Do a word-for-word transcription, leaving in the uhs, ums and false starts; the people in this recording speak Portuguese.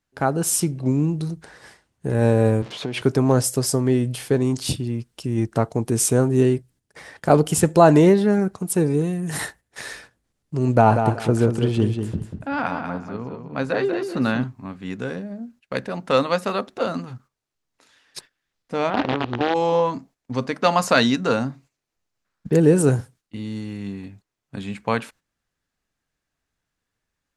cada segundo, é, principalmente que eu tenho uma situação meio diferente que tá acontecendo, e aí acaba que você planeja, quando você vê, não dá, tem que fazer outro jeito. Ah, mas, eu, mas é isso, né? A vida é. A gente vai tentando, vai se adaptando. Tá, eu vou, vou ter que dar uma saída Beleza. e a gente pode